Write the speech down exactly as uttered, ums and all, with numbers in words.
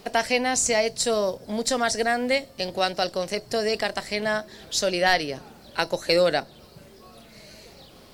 Cartagena se ha hecho mucho más grande en cuanto al concepto de Cartagena solidaria, acogedora.